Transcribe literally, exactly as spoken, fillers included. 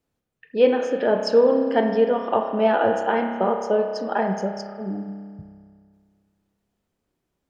Je nach Situation kann jedoch auch mehr als ein Fahrzeug zum Einsatz kommen.